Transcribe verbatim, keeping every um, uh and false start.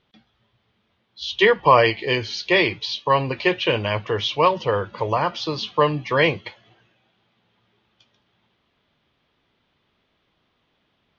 Steerpike escapes from the kitchen after Swelter collapses from drink.